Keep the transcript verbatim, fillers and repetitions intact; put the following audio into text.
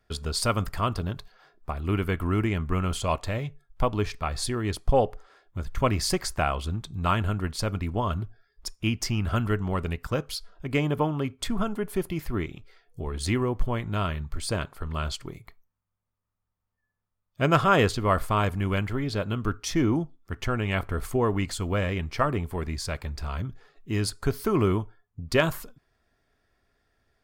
The Seventh Continent by Ludovic Roudy and Bruno Sauté, published by Sirius Pulp, with twenty-six thousand nine hundred seventy-one. It's eighteen hundred more than Eclipse, a gain of only two hundred fifty-three, or zero point nine percent from last week. And the highest of our five new entries at number two, returning after four weeks away and charting for the second time, is Cthulhu, Death